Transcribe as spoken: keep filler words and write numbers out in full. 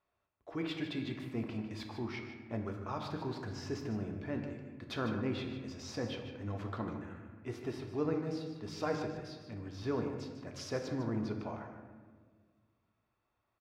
Quick strategic thinking is crucial, and with obstacles consistently impending, determination is essential in overcoming them. It's this willingness, decisiveness, and resilience that sets Marines apart.